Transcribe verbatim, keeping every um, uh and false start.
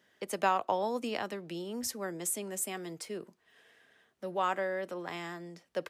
It's about all the other beings who are missing the salmon too. The water, the land, the